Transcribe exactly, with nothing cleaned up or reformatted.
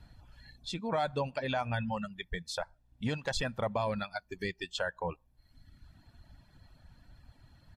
siguradong kailangan mo ng depensa. Yun kasi ang trabaho ng activated charcoal.